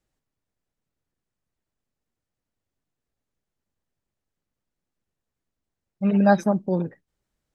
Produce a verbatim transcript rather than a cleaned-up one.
Iluminação pública.